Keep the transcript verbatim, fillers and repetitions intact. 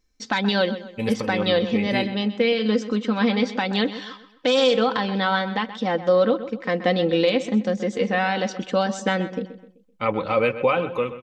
Español, En español, español. ok. Sí. Generalmente lo escucho más en español, pero hay una banda que adoro que canta en inglés, entonces esa la escucho bastante. A, bu- a ver, ¿cuál? ¿Cuál?